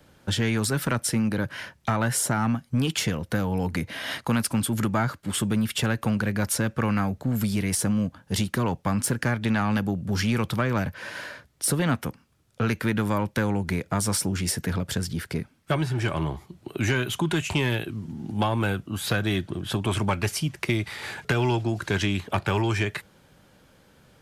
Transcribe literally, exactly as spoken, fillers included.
že Josef Ratzinger ale sám ničil teology. Koneckonců v dobách působení v čele Kongregace pro nauku víry se mu říkalo pancerkardinál nebo boží Rottweiler. Co vy na to? Likvidoval teologii a zaslouží si tyhle přezdívky? Já myslím, že ano. Že skutečně máme sérii, jsou to zhruba desítky teologů, kteří a teoložek,